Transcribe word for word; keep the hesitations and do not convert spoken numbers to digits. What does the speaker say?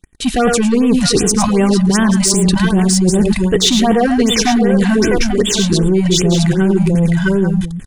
She felt relieved that it was not the old man who seemed to be going with her, but she had only a trembling hope that she was really going home, going home.